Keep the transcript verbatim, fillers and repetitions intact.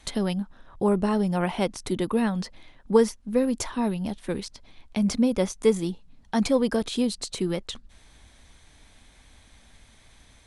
tiptoeing or bowing our heads to the ground was very tiring at first and made us dizzy until we got used to it.